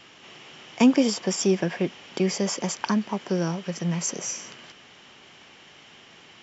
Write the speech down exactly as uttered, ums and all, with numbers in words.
English is perceived by producers as unpopular with the masses